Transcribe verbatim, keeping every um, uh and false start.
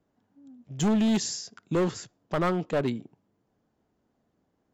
Julious loves Panang Curry